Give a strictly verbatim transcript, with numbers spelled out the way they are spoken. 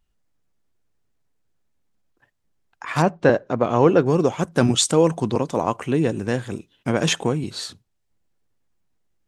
حتى ابقى اقول لك برضو، حتى مستوى القدرات العقلية اللي داخل ما بقاش كويس.